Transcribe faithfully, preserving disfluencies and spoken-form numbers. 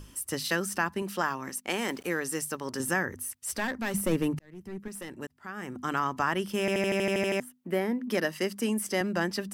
to show-stopping flowers and irresistible desserts. Start by saving thirty-three percent with Prime on all body care. Then get a fifteen-stem bunch of